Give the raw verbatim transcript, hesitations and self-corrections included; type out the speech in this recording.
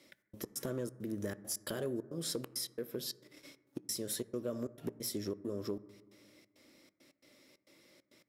testar minhas habilidades. Cara, eu amo Subway Surfers. E assim, eu sei jogar muito bem esse jogo. É um jogo